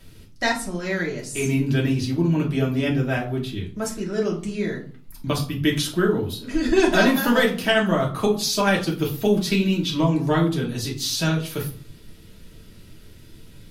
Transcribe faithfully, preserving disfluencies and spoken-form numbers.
That's hilarious. In Indonesia. You wouldn't want to be on the end of that, would you? Must be little deer. Must be big squirrels. An infrared camera caught sight of the fourteen inch long rodent as it searched for